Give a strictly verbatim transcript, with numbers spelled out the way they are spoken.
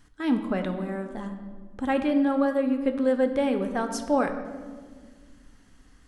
I am quite aware of that, but I didn't know whether you could live a day without sport.